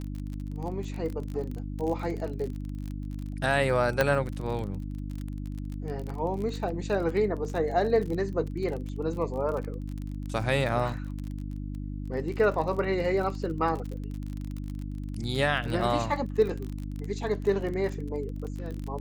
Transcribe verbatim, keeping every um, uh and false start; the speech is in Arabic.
ما هو مش هيبدلنا، هو هيقللنا. ايوه ده اللي انا كنت بقوله. يعني هو مش هي... مش هيلغينا، بس هيقلل بنسبة كبيرة مش بنسبة صغيرة كده. صحيح اه. ما هي دي كده تعتبر هي هي نفس المعنى تقريبا. يعني اه مفيش حاجة بتلغي، مفيش حاجة بتلغي مية في المية، بس يعني